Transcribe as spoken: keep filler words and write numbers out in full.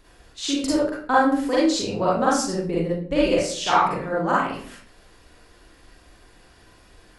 She took unflinching what must have been the biggest shock in her life.